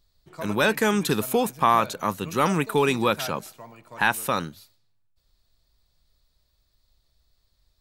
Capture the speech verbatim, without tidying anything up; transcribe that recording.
and welcome to the fourth part of the drum recording workshop. Have fun!